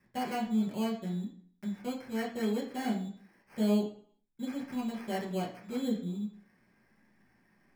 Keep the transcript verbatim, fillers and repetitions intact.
that left me an orphan, and folks right there with them. So Missus Thomas said what to do with me.